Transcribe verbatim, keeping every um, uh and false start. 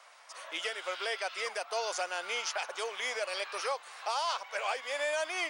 Y Jennifer Blake atiende a todos, a Nanish, a John Líder, Electroshock. ¡Ah! Pero ahí viene Nanish.